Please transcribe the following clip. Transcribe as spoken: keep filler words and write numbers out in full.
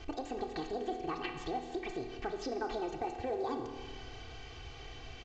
But Ixom can scarcely exist without an atmosphere of secrecy, for his human volcanoes to burst through in the end.